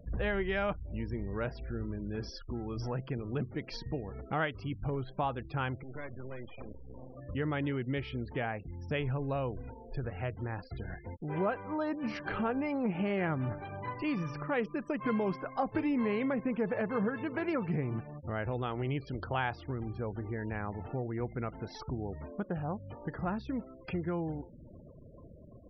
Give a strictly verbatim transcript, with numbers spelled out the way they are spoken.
There we go. Using the restroom in this school is like an Olympic sport. Alright, T-Pose Father Time, congratulations. You're my new admissions guy. Say hello to the headmaster. Rutledge Cunningham. Jesus Christ, that's like the most uppity name I think I've ever heard in a video game. Alright, hold on. We need some classrooms over here now before we open up the school. What the hell? The classroom can go